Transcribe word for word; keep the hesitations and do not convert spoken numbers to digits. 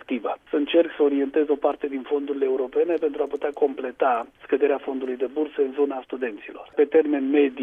activă. Să încerc să orientez o parte din fondurile europene pentru a putea completa scăderea fondului de bursă în zona studenților. Pe termen mediu,